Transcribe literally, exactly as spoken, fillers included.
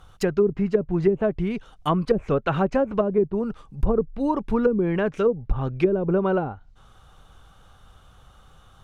चतुर्थीच्या पूजेसाठी आमच्या स्वतःच्याच बागेतून भरपूर फुलं मिळण्याचं भाग्य लाभलं मला.